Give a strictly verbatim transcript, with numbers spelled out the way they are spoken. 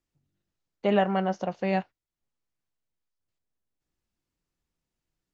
de la hermanastra fea.